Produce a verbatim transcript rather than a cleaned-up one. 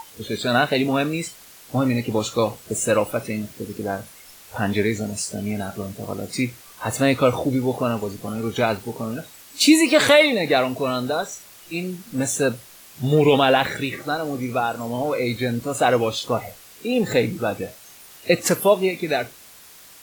نه خیلی مهم نیست. مهم اینه که باشگاه به صرافت این افتاده که در پنجره زمستانی نقل و انتقالاتی حتما یه کار خوبی بکنه، بازیکنان رو جذب بکنه. چیزی که خیلی نگران کننده است این مثل مور و ملخ ریختن مدیر برنامه‌ها و ایجنت‌ها سر باشگاهه. این خیلی بده. اتفاقیه که در